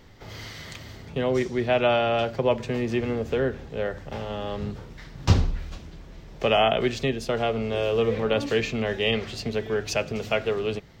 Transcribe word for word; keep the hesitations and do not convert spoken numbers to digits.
You know, we, we had a couple opportunities even in the third there. Um, but uh, we just need to start having a little bit more desperation in our game. It just seems like we're accepting the fact that we're losing.